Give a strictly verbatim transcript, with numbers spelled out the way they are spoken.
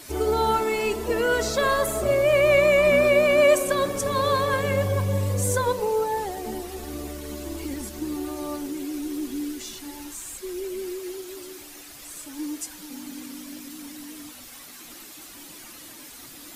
Glory you shall see sometime, somewhere. His glory you shall see sometime.